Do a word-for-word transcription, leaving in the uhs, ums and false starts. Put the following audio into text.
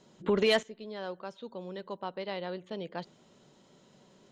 Ipurdia zikina daukazu komuneko papera erabiltzen ikasi.